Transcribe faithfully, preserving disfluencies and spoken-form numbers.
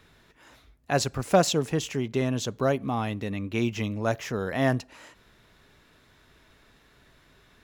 As a professor of history, Dan is a bright mind and engaging lecturer, and